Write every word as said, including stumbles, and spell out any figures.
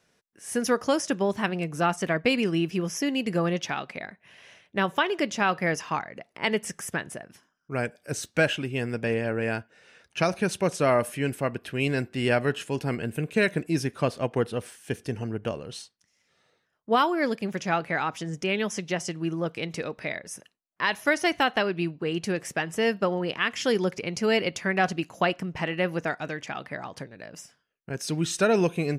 Since we're close to both having exhausted our baby leave, he will soon need to go into childcare. Now, finding good childcare is hard, and it's expensive. Right, especially here in the Bay Area. Childcare spots are few and far between, and the average full-time infant care can easily cost upwards of fifteen hundred dollars. While we were looking for childcare options, Daniel suggested we look into au pairs. At first, I thought that would be way too expensive, but when we actually looked into it, it turned out to be quite competitive with our other childcare alternatives. Right, so we started looking in